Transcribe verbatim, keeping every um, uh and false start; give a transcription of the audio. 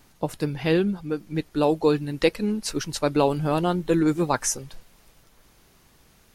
Auf dem Helm mit blau-goldenen Decken zwischen zwei blauen Hörnern der Löwe wachsend.